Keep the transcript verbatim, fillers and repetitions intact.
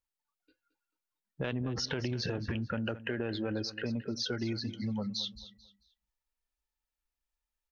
Animal studies have been conducted as well as clinical studies in humans.